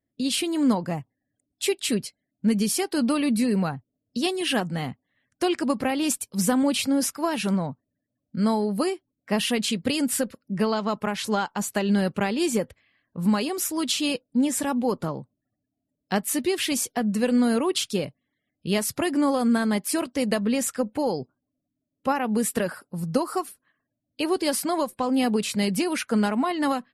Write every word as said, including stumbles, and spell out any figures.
Еще немного. Чуть-чуть, на десятую долю дюйма. Я не жадная. Только бы пролезть в замочную скважину. Но, увы, кошачий принцип «голова прошла, остальное пролезет» в моем случае не сработал. Отцепившись от дверной ручки, я спрыгнула на натертый до блеска пол. Пара быстрых вдохов, и вот я снова вполне обычная девушка нормального